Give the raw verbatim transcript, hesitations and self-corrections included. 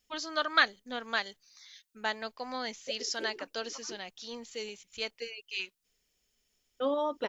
Por eso normal, normal. Va, no como decir zona catorce, zona quince, diecisiete, de que No,